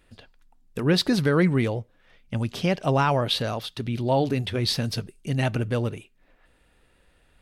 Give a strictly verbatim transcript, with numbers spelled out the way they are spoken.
The risk is very real, and we can't allow ourselves to be lulled into a sense of inevitability.